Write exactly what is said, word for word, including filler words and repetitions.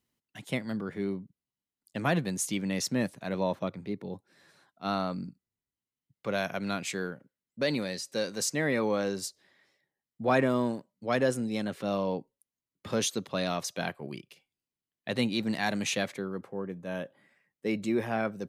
I can't remember who. It might have been Stephen A. Smith, out of all fucking people. Um, but I, I'm not sure. But anyways, the, the scenario was, why don't why doesn't the N F L push the playoffs back a week? I think even Adam Schefter reported that they do have the